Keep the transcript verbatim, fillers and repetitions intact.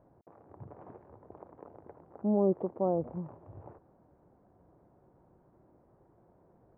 Ой, тупая-то.